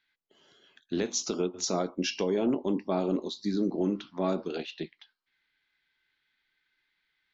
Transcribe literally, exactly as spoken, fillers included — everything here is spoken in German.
Letztere zahlten Steuern und waren aus diesem Grund wahlberechtigt.